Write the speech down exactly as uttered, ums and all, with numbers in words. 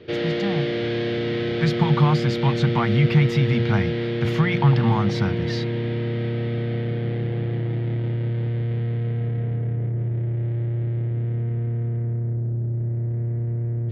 This podcast is sponsored by U K T V Play, the free on-demand service.